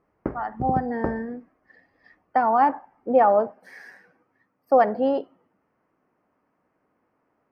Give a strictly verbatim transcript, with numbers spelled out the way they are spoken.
ขอโทษนะแต่ว่าเดี๋ยวส่วนที่